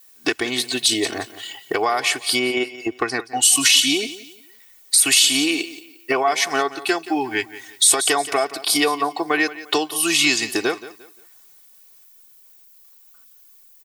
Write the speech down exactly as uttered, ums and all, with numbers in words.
depende do dia, né? Eu acho que, por exemplo, um sushi, sushi eu acho melhor do que hambúrguer. Só que é um prato que eu não comeria todos os dias, entendeu?